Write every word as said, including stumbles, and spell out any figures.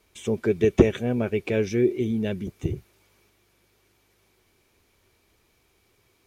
sont que des terrains marécageux et inhabités.